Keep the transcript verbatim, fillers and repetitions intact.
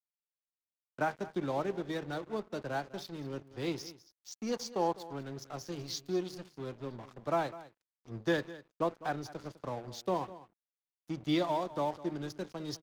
Regter Toelarie beweer nou ook dat regters in die Noordwes steeds staatswonings as 'n historiese voordeel mag gebruik. En dit laat ernstige vrae ontstaan. Die D A daag die minister van